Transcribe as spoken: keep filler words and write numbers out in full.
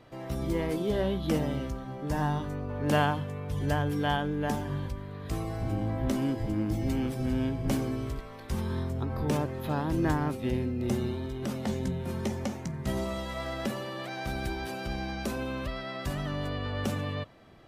Yeah, yeah, yeah. La, la, la, la, la. Mm-hmm, mm-hmm, mm-hmm. Encore pas n'a venu.